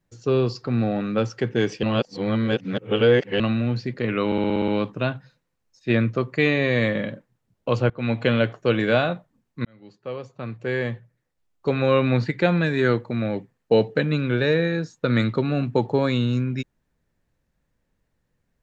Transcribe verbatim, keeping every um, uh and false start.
estos como ondas que te decía, una de música y luego otra. Siento que, o sea, como que en la actualidad me gusta bastante como música medio como pop en inglés, también como un poco indie.